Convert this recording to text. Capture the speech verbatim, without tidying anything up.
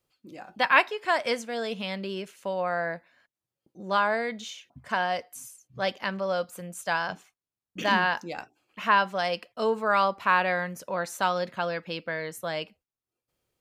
Yeah. The AccuCut is really handy for large cuts, like envelopes and stuff that yeah. have like overall patterns or solid color papers. Like